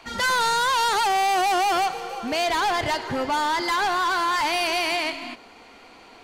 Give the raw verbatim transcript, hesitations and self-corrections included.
तो मेरा रखवाला है।